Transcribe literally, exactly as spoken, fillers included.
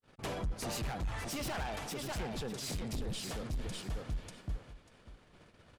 仔细看，接下来就是见证神迹的时刻。